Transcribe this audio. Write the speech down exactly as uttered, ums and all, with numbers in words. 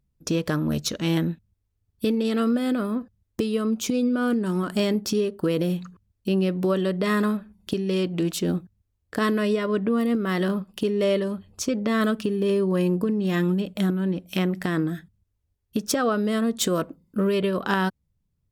tye ka ngweco en. I nino meno pi yomcwiny ma onongo en tye kwede inge bwolo dano ki lee ducu. Kan oyabo dwone malo ki lelo ci dano ki lee weng guniang ni enoni en kana. I cawa meno cut rwede oa